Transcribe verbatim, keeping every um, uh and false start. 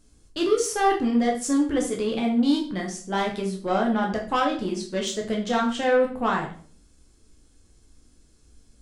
It is certain that simplicity and meekness, like his, were not the qualities which the conjuncture required.